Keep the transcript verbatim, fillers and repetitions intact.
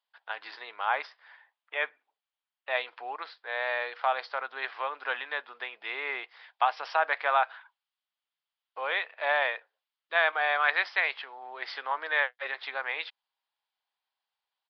na Disney mais. É, é Impuros, é, fala a história do Evandro ali, né, do Dendê, passa, sabe, aquela... Oi? É, é, é mais recente, o, esse nome, né, é de antigamente.